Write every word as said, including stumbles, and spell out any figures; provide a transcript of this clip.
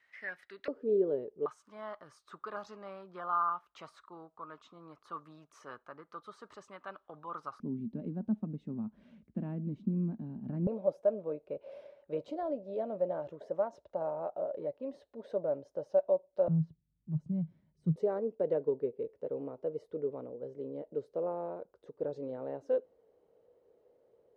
V tuto chvíli vlastně z cukrařiny dělá v Česku konečně něco víc. Tady to, co si přesně ten obor zaslouží. To je Iveta Fabišová, která je dnešním ranním hostem Dvojky. Většina lidí a novinářů se vás ptá, jakým způsobem jste se od vlastně sociální pedagogiky, kterou máte vystudovanou ve Zlíně, dostala k cukrařině. Ale já se